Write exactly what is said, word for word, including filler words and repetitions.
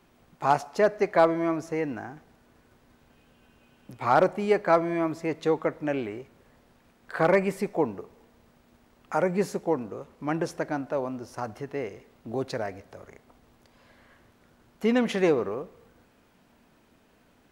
ಪಾಶ್ಚಾತ್ಯ ಕಾವ್ಯಮೀಮಾಂಸೆಯನ್ನು ಭಾರತೀಯ ಕಾವ್ಯಮೀಮಾಂಸೆಯ ಚೌಕಟ್ಟಿನಲ್ಲಿ ಕರಗಿಸಿಕೊಂಡು ಅರಗಿಸಿಕೊಂಡು ಮಂಡಿಸ್ತಕ್ಕಂಥ ಒಂದು ಸಾಧ್ಯತೆ ಗೋಚರ ಆಗಿತ್ತು ಅವರಿಗೆ. ತೀನಂಶಡಿಯವರು